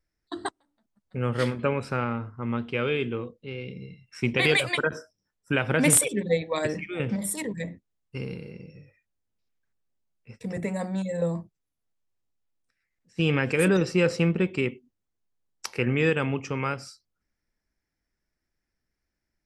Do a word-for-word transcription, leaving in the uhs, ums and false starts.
Nos remontamos a, a Maquiavelo. Eh, Me, citaría me- la me- frase, la frase me entera, sirve ¿te igual, sirve? me sirve Eh, que me este, tengan miedo. sí, Maquiavelo decía siempre que, que el miedo era mucho más